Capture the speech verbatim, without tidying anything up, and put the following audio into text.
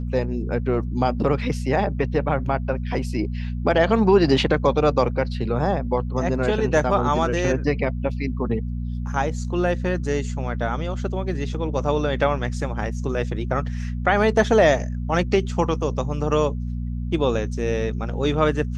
দেন একটু মারধরও খাইছি, হ্যাঁ বেতে মার মারটার খাইছি, বাট এখন বুঝি যে সেটা কতটা দরকার ছিল। হ্যাঁ বর্তমান অ্যাকচুয়ালি জেনারেশনের সাথে দেখো আমাদের আমাদের জেনারেশনের যে গ্যাপটা ফিল করি। হাই স্কুল লাইফের যে সময়টা, আমি অবশ্য তোমাকে যে সকল কথা বললাম এটা আমার ম্যাক্সিমাম হাই স্কুল লাইফেরই, কারণ প্রাইমারিতে আসলে অনেকটাই ছোট, তো তখন ধরো কি বলে যে মানে ওইভাবে যে